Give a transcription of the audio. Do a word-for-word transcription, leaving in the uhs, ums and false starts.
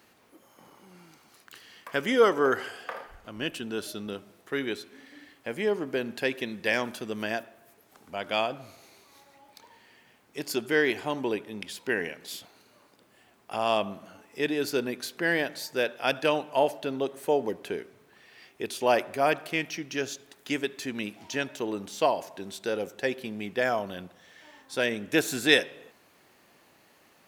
Have you ever, I mentioned this in the previous, have you ever been taken down to the mat by God? It's a very humbling experience. Um, it is an experience that I don't often look forward to. It's like, God, can't you just give it to me gentle and soft instead of taking me down and saying, this is it.